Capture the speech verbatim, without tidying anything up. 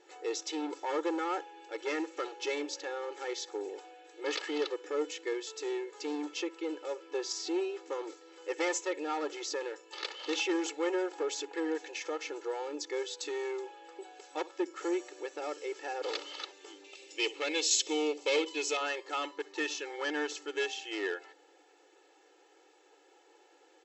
is Team Argonaut, again from Jamestown High School. Most creative approach goes to Team Chicken of the Sea from Advanced Technology Center. This year's winner for superior construction drawings goes to Up the Creek Without a Paddle. The Apprentice School Boat Design Competition winners for this year.